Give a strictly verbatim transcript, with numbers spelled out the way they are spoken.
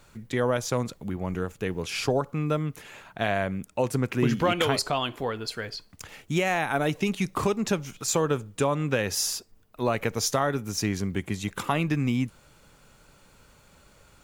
D R S zones. We wonder if they will shorten them. Um, ultimately, which Brundle was calling for this race. Yeah, and I think you couldn't have sort of done this like at the start of the season because you kind of need